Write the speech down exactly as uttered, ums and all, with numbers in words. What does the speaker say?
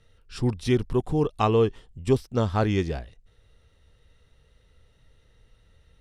সূর্যের প্রখর আলোয় জ্যোৎস্না হারিয়ে যায়।